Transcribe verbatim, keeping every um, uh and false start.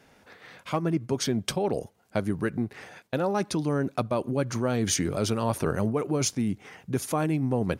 How many books in total have you written? And I'd like to learn about what drives you as an author and what was the defining moment